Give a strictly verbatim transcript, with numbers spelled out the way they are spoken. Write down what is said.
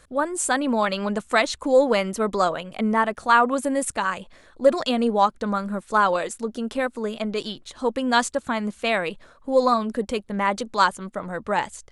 One sunny morning when the fresh, cool winds were blowing and not a cloud was in the sky, little Annie walked among her flowers, looking carefully into each, hoping thus to find the fairy who alone could take the magic blossom from her breast.